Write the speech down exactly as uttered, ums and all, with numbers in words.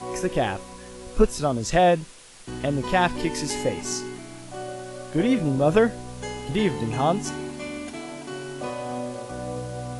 the calf, puts it on his head, and the calf kicks his face. "Good evening, Mother." "Good evening, Hans."